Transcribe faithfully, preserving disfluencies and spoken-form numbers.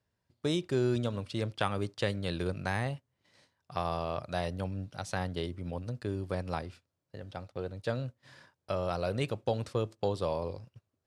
Bí cứ nhom đồng chiêm trong ở trên nhà lươn đá ờ đại nhom asan vậy vì muốn nó cứ van life nhom trong thưa nó chấn ờ là ní có pong thưa proposal